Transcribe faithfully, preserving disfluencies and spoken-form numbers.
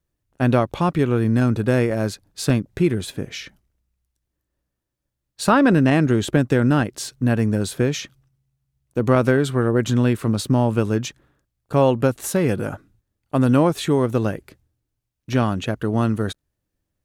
and are popularly known today as Saint Peter's fish. Simon and Andrew spent their nights netting those fish. The brothers were originally from a small village called Bethsaida, on the north shore of the lake. John chapter one verse